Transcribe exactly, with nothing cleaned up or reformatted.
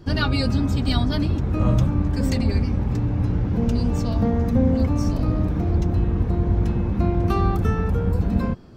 अब यो जुन सिटी आउँछ नि त्यो सिटी हो कि नुन्छ नुन्छ